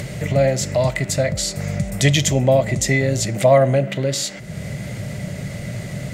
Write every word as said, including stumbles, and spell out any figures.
players, architects, digital marketeers, environmentalists.